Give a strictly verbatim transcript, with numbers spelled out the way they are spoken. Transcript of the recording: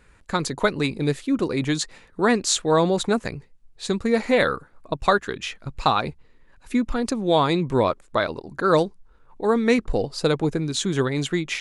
Consequently, in the feudal ages, rents were almost nothing. Simply a hare, a partridge, a pie, a few pints of wine brought by a little girl, or a maypole set up within the suzerain's reach.